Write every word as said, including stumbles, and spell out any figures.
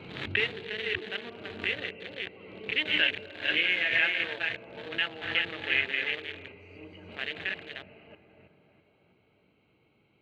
Una mujer no puede tener muchas parejas.